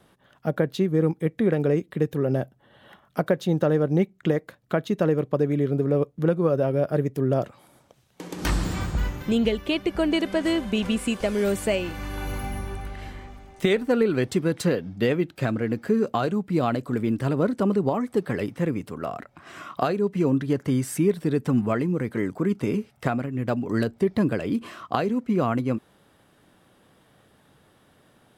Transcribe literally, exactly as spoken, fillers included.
அக்கட்சி வெறும் எட்டு இடங்களை கிடைத்துள்ளன. அக்கட்சியின் தலைவர் நிக் கிளெக் கட்சி தலைவர் பதவியில் இருந்து விலகுவதாக அறிவித்துள்ளார். நீங்கள் கேட்டுக்கொண்டிருப்பது பிபிசி தமிழோசை. தேர்தலில் வெற்றி பெற்ற டேவிட் கேமரனுக்கு ஐரோப்பிய ஆணைக்குழுவின் தலைவர் தமது வாழ்த்துக்களை தெரிவித்துள்ளார். ஐரோப்பிய ஒன்றியத்தை சீர்திருத்தும் வழிமுறைகள் குறித்து கேமரனிடம் உள்ள திட்டங்களை ஐரோப்பிய ஆணையம்